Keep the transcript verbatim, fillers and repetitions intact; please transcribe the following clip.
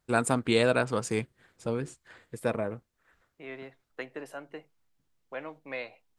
lanzan piedras o así, ¿sabes? Está raro. Y oye, está interesante. Bueno, me,